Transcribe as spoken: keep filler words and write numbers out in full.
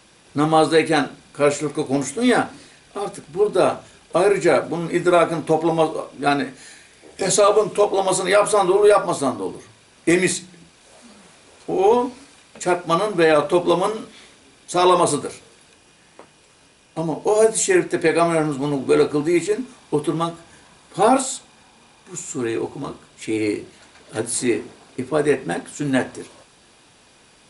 namazdayken karşılıklı konuştun ya, artık burada ayrıca bunun idrakını toplama, yani hesabın toplamasını yapsan da olur, yapmasan da olur. Emis. O çarpmanın veya toplamanın sağlamasıdır. Ama o hadis-i şerifte Peygamberimiz bunu böyle kıldığı için oturmak farz, bu sureyi okumak, şeyi, hadisi ifade etmek sünnettir.